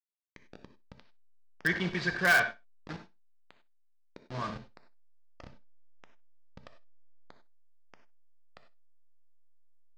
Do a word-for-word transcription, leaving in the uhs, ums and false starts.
Freaking piece of crap. One.